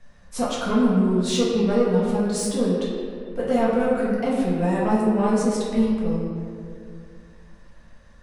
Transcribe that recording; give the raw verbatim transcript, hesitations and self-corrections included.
Such common rules should be well enough understood, but they are broken everywhere by the wisest people.